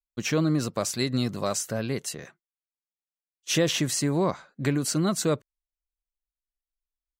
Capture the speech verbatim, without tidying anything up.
учеными за последние два столетия. Чаще всего галлюцинацию